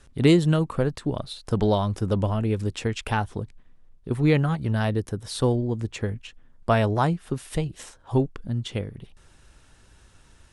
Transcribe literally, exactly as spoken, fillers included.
It is no credit to us to belong to the body of the Church Catholic if we are not united to the soul of the Church by a life of faith, hope, and charity.